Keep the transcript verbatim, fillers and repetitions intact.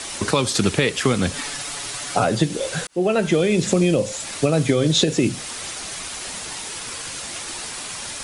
were close to the pitch, weren't they? Uh, it's a, but when I joined, funny enough, when I joined City,